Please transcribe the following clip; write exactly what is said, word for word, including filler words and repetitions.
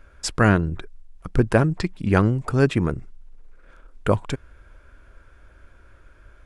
Sprand, a pedantic young clergyman. Doctor